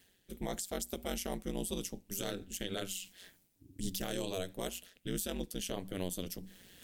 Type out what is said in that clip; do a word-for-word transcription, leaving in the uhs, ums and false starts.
Max Verstappen şampiyon olsa da çok güzel şeyler hikaye olarak var. Lewis Hamilton şampiyon olsa da çok